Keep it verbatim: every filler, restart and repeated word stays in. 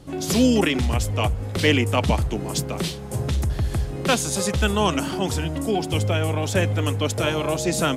suurimmasta pelitapahtumasta. Tässä se sitten on. Onko se nyt kuusitoista euroa, seitsemäntoista euroa sisään